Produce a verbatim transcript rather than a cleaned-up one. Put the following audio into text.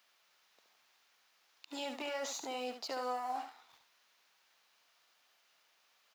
небесные тела.